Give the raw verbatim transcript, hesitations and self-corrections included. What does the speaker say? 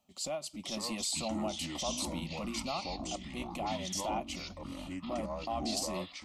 success because he has so much club speed, but he's not a big guy in stature. But obviously